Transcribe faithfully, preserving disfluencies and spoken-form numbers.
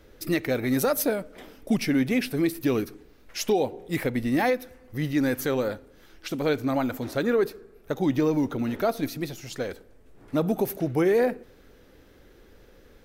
Некая организация, куча людей, что вместе делает, что их объединяет в единое целое, что позволяет нормально функционировать, какую деловую коммуникацию все вместе осуществляют. На буковку «Б»